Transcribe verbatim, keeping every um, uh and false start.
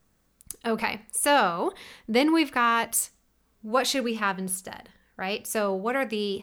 Okay, so then we've got what should we have instead, right? So what are the